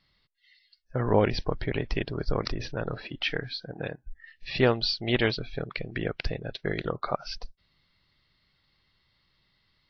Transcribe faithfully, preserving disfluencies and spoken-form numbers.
a road is populated with all these nano features, and then films, meters of film can be obtained at very low cost.